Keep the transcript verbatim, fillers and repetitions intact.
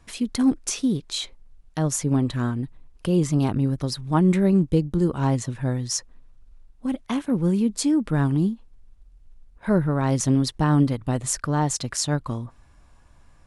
If you don't teach," Elsie went on, gazing at me with those wondering big blue eyes of hers, "whatever will you do, Brownie?" Her horizon was bounded by the scholastic circle.